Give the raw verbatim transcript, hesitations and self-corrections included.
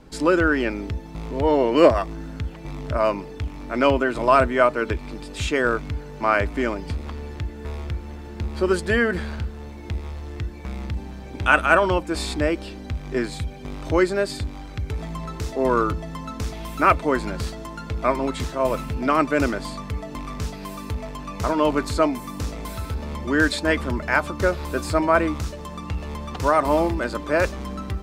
slithery and whoa, ugh. Um, I know there's a lot of you out there that can share my feelings. So this dude, I, I don't know if this snake is poisonous or not poisonous. I don't know what you call it, non-venomous. I don't know if it's some weird snake from Africa that somebody brought home as a pet.